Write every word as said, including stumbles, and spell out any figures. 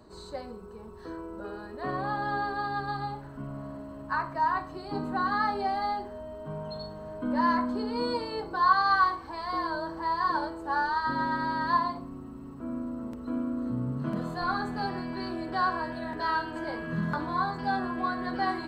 shaking, but I, I gotta keep trying, gotta keep my hell held tight. The sun's gonna be another mountain. I'm always gonna wanna make